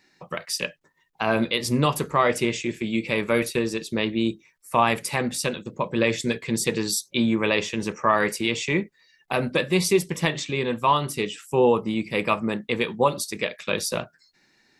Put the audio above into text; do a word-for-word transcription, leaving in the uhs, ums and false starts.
Brexit. Um, it's not a priority issue for U K voters. It's maybe five, ten percent of the population that considers E U relations a priority issue. Um, but this is potentially an advantage for the U K government if it wants to get closer.